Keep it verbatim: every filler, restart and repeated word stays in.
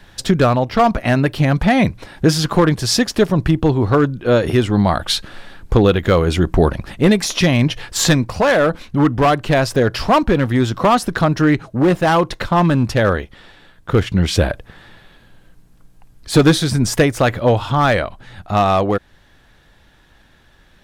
to Donald Trump and the campaign. This is according to six different people who heard uh, his remarks. Politico is reporting. In exchange, Sinclair would broadcast their Trump interviews across the country without commentary, Kushner said. So this is in states like Ohio, uh, where